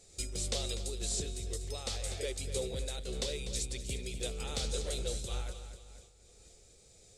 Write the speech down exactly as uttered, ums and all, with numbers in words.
He responded with a silly reply. Baby going out the way just to give me the eye. There ain't no lie.